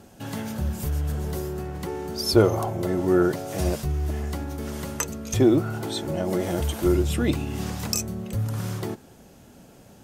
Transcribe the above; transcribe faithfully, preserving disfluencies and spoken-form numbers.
So we were at two, so now we have to go to three.